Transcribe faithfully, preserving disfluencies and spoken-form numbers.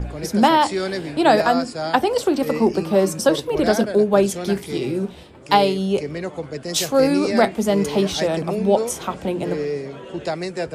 it's met, you know, and I think it's really difficult because social media doesn't always give you a true representation of what's happening in the